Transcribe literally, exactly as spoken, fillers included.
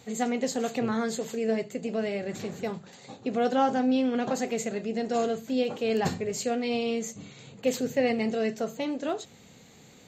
precisamente son los que más han sufrido este tipo de restricción. Y por otro lado también una cosa que se repite en todos los C I E es que las agresiones que suceden dentro de estos centros